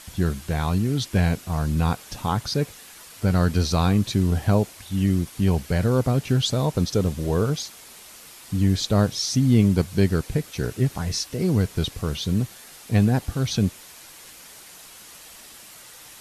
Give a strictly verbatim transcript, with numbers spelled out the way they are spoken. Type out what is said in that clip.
your values that are not toxic, that are designed to help you feel better about yourself instead of worse, you start seeing the bigger picture. If I stay with this person and that person